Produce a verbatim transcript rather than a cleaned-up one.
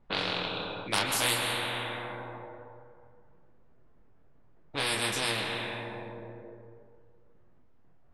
南非。对对对。